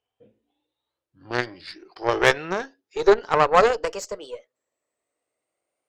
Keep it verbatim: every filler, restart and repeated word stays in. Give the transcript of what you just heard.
Manx, Ravenna eren a la vora d'aquesta via.